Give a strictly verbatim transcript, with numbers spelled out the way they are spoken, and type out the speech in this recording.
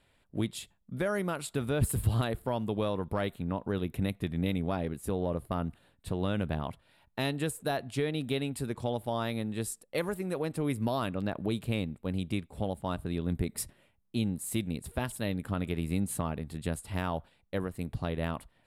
which very much diversify from the world of braking, not really connected in any way, but still a lot of fun to learn about. And just that journey getting to the qualifying and just everything that went through his mind on that weekend when he did qualify for the Olympics in Sydney. It's fascinating to kind of get his insight into just how everything played out